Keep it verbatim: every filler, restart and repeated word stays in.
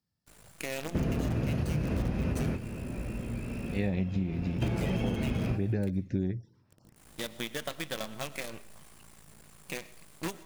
Kayak lu anjing. Iya, edgy, edgy. Beda gitu ya. Ya beda tapi dalam hal kayak kayak lu